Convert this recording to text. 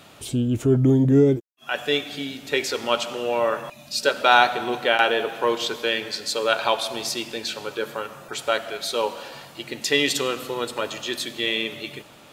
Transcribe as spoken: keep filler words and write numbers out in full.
See if you're doing good. I think he takes a much more step back and look at it, approach to things, and so that helps me see things from a different perspective. So he continues to influence my jiu-jitsu game. He can